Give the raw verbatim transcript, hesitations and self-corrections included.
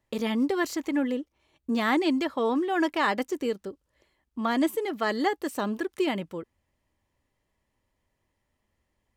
രണ്ട് വർഷത്തിനുള്ളിൽ ഞാൻ എൻറെ ഹോം ലോണൊക്കെ അടച്ചുതീർത്തു; മനസ്സിന് വല്ലാത്ത സംതൃപ്തിയാണിപ്പോൾ.